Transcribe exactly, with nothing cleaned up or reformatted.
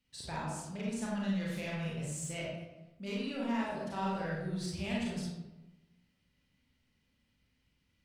spouse, maybe someone in your family is sick, maybe you have a toddler whose tantrums